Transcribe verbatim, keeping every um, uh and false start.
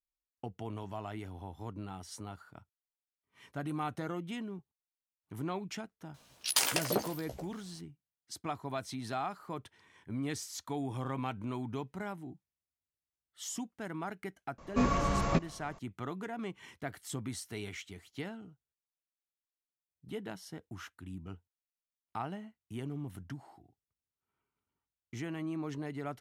oponovala jeho hodná snacha. Tady máte rodinu, vnoučata, jazykové kurzy, splachovací záchod, městskou hromadnou dopravu, supermarket a televizi s padesáti programy, tak co byste ještě chtěl? Děda se ušklíbl, ale jenom v duchu. Že není možné dělat